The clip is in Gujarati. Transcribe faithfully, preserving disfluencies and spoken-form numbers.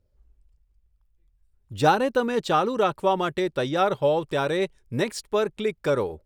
જ્યારે તમે ચાલુ રાખવા માટે તૈયાર હોવ ત્યારે 'નેક્સ્ટ' પર ક્લિક કરો.